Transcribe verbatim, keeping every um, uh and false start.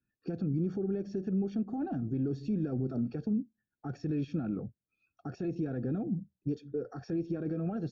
ምክንያቱም ዩኒፎርምሊ አክሰለሬትድ ሞሽን ከሆነ ቬሎሲቲ ይለዋወጣል ምክንያቱም አክሰለሬሽን አለው አክሰለሬት ያደረገ ነው አክሰለሬት ያደረገ ነው ማለት